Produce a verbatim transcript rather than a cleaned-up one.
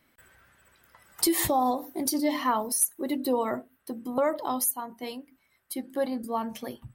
To fall into the house with a door, to blurt out something, to put it bluntly.